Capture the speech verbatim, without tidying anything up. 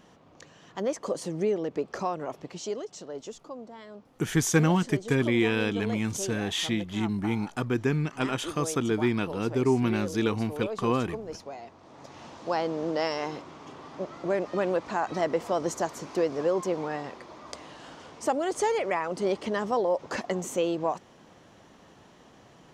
And this cuts a really big corner off because you literally just come down. في السنوات التالية لم ينسى شي جين بينغ أبداً الأشخاص الذين غادروا منازلهم في القوارب. When when when we parked there before they started doing the building work. So I'm going to turn it round and you can have a look and see what